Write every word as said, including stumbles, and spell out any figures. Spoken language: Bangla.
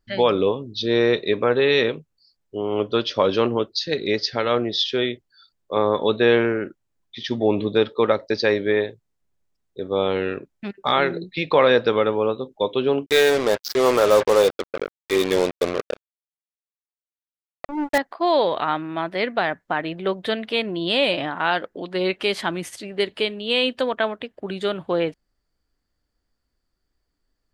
তাই তো। বলো যে এবারে উম, তো ছজন হচ্ছে, এছাড়াও নিশ্চয়ই আহ, ওদের কিছু বন্ধুদেরকেও রাখতে চাইবে এবার। হুম আর হুম। কি করা যেতে পারে বলো তো, কতজনকে ম্যাক্সিমাম অ্যালাউ করা যেতে পারে এই নিমন্ত্রণ? উম, দেখো, আমাদের বা- বাড়ির লোকজনকে নিয়ে আর ওদেরকে স্বামী স্ত্রীদেরকে নিয়েই তো মোটামুটি কুড়ি জন হয়ে